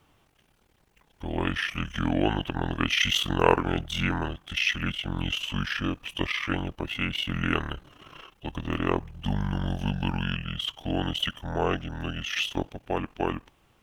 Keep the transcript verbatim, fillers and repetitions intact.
Пылающий легион — это многочисленная армия демонов, тысячелетиями несущая опустошение по всей вселенной. Благодаря обдуманному выбору или склонности к магии многие существа попали по